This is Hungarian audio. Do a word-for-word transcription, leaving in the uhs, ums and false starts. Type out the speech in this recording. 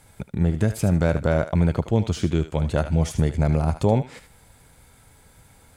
még decemberben, aminek a pontos időpontját most még nem látom,